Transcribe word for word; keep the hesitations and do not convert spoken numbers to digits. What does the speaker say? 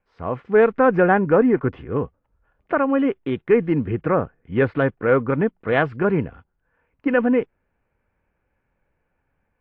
software त जडान गरिएको थियो, तर मैले एकै दिनभित्र यसलाई प्रयोग गर्ने प्रयास गरिन, किनभने